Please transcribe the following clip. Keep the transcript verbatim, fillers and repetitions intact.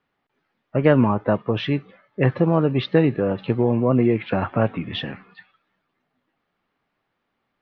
اگر مودب باشید، احتمال بیشتری دارد که به عنوان یک رهبر دیده شوید.